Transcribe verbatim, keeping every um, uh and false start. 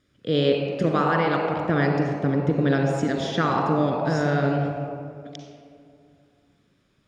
e trovare l'appartamento esattamente come l'avessi lasciato. Sì. Ehm,